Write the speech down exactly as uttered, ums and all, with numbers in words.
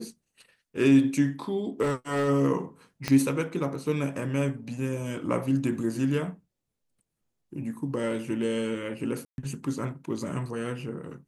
Et du coup, euh, je savais que la personne aimait bien la ville de Brasilia. Et du coup, bah, je l'ai, je l'ai fait une surprise en posant un voyage. euh,